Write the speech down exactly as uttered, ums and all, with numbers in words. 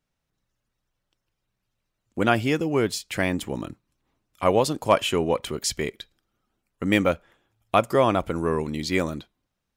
When I hear the words trans woman, I wasn't quite sure what to expect. Remember, I've grown up in rural New Zealand.